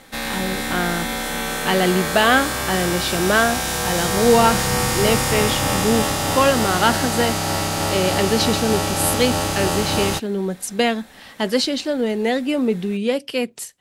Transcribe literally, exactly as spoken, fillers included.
על, על הליבה, על הנשמה, על הרוח, נפש, גוף, כל המערך הזה, על זה שיש לנו תסריט, על זה שיש לנו מצבר, על זה שיש לנו אנרגיה מדויקת